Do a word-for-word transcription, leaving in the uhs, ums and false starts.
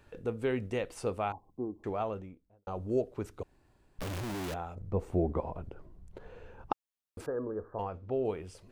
the very depths of our spirituality and our walk with God and who we are before God. I'm a family of five boys.